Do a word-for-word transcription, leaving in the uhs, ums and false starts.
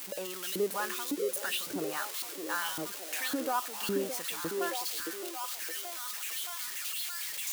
a limited one Halloween special coming out. Uh, trailer drop will be September first.